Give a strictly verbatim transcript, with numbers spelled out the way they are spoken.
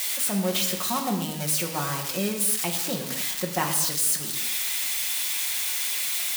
from which the common name is derived, is, I think, the best of sweet.